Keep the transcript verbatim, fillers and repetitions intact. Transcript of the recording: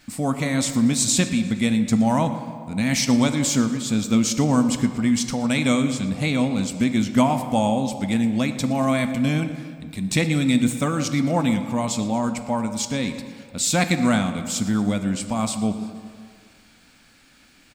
Forecast for Mississippi beginning tomorrow. The National Weather Service says those storms could produce tornadoes and hail as big as golf balls beginning late tomorrow afternoon and continuing into Thursday morning across a large part of the state. A second round of severe weather is possible